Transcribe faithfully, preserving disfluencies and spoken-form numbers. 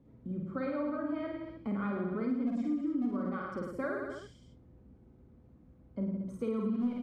You pray over him, and I will bring him to you. You are not to search and stay obedient